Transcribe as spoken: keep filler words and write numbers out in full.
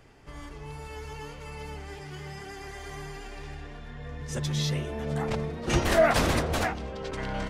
Such a shame.